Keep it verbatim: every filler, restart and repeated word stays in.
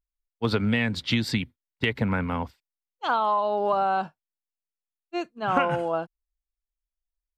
was a man's juicy dick in my mouth. No. Uh, no.